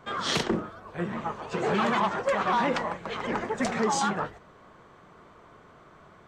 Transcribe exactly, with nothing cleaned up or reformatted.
哎呀，这哎呀，哎，真开心啊！